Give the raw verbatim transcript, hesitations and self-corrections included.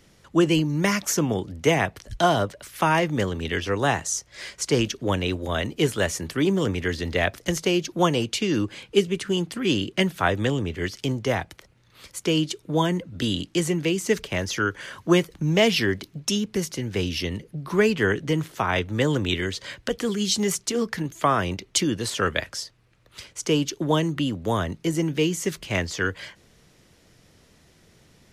with a maximal depth of five millimeters or less. Stage one A one is less than three millimeters in depth, and Stage one A two is between three and five millimeters in depth. Stage one B is invasive cancer with measured deepest invasion greater than five millimeters, but the lesion is still confined to the cervix. Stage one B one is invasive cancer